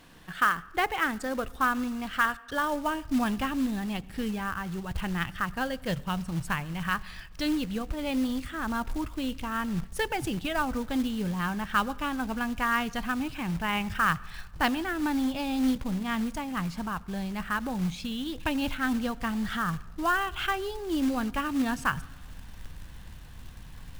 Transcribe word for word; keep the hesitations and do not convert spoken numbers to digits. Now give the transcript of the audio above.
ค่ะได้ไปอ่านเจอบทความหนึ่งนะคะเล่าว่ามวลกล้ามเนื้อเนี่ยคือยาอายุวัฒนะค่ะก็เลยเกิดความสงสัยนะคะจึงหยิบยกประเด็นนี้ค่ะมาพูดคุยกันซึ่งเป็นสิ่งที่เรารู้กันดีอยู่แล้วนะคะว่าการออกกำลังกายจะทำให้แข็งแรงค่ะแต่ไม่นานมานี้เองมีผลงานวิจัยหลายฉบับเลยนะคะบ่งชี้ไปในทางเดียวกันค่ะว่าถ้ายิ่งมีมวลกล้ามเนื้อสะ